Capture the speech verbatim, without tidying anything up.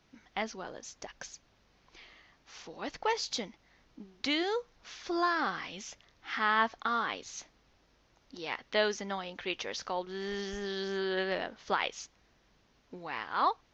as well as ducks. Fourth question. Do flies have eyes? Yeah, those annoying creatures called flies. Well,